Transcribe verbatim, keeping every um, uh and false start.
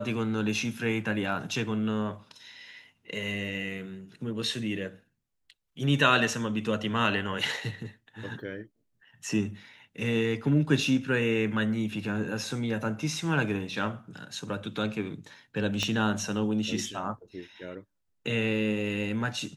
con le cifre italiane, cioè con, ehm, come posso dire, in Italia siamo abituati male noi. Ok. Sì, e comunque Cipro è magnifica, assomiglia tantissimo alla Grecia, eh, soprattutto anche per la vicinanza, no? Quindi La ci sta. vicinanza, sì, chiaro. Eh, ma ci-